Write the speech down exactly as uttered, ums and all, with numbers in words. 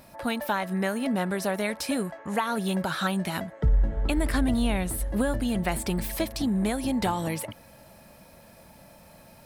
one point five million members are there too, rallying behind them. In the coming years, we'll be investing fifty million dollars